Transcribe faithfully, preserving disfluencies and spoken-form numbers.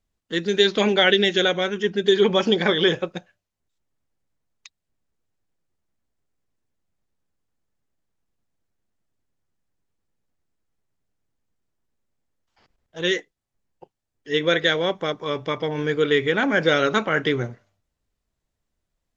इतनी तेज तो हम गाड़ी नहीं चला पाते जितनी तेज वो बस निकाल के ले जाता है। अरे एक बार क्या हुआ, पापा पापा मम्मी को लेके ना मैं जा रहा था पार्टी में।